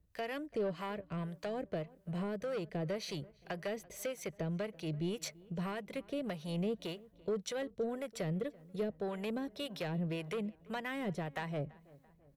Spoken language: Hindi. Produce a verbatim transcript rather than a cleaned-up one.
करम त्योहार आमतौर पर भादो एकादशी अगस्त से सितंबर के बीच भाद्र के महीने के उज्ज्वल पूर्ण चंद्र या पूर्णिमा के ग्यारहवें दिन मनाया जाता है।